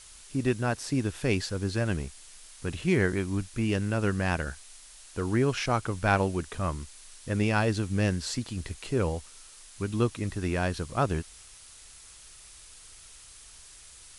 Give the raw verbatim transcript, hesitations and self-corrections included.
He did not see the face of his enemy, but here it would be another matter. The real shock of battle would come, and the eyes of men seeking to kill would look into the eyes of others